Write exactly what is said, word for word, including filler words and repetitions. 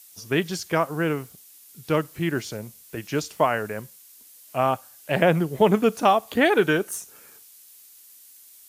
They just got rid of Doug Peterson. They just fired him. Uh, and one of the top candidates